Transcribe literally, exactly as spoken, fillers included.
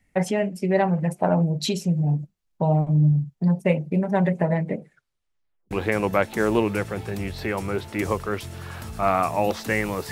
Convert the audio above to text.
Si, si hubiéramos gastado muchísimo con, no sé, irnos a un restaurante. The handle back here a little different than you'd see on most D-hookers, uh, all stainless.